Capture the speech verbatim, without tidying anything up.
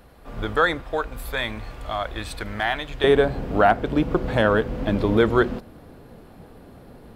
The very important thing uh, is to manage data, rapidly prepare it, and deliver it